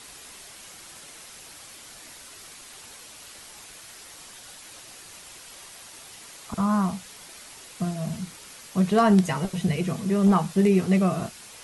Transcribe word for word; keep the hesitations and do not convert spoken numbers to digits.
啊，嗯，我知道你讲的是哪种，就脑子里有那个